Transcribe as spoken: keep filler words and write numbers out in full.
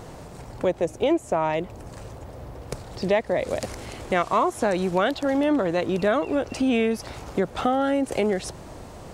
with this inside to decorate with. Now also you want to remember that you don't want to use your pines and your